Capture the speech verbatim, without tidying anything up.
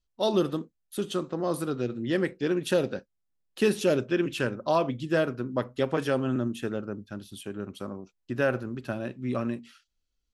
Alırdım. Sırt çantamı hazır ederdim. Yemeklerim içeride. Kes işaretlerim içeride. Abi giderdim. Bak yapacağım en önemli şeylerden bir tanesini söylüyorum sana, Uğur. Giderdim bir tane bir hani